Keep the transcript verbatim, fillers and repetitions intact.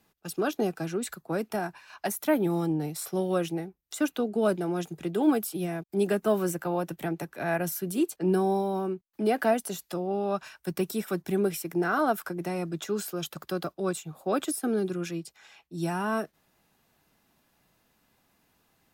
Возможно, я кажусь какой-то отстраненной, сложной. Все что угодно можно придумать. Я не готова за кого-то прям так э, рассудить, но мне кажется, что вот таких вот прямых сигналов, когда я бы чувствовала, что кто-то очень хочет со мной дружить, я